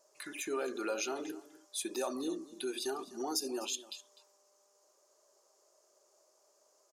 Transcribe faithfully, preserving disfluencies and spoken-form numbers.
Culturel de la jungle, ce dernier devient moins énergique.